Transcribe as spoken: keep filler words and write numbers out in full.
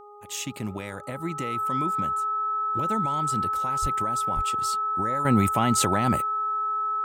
that she can wear every day for movement. Whether mom's into classic dress watches, rare and refined ceramic,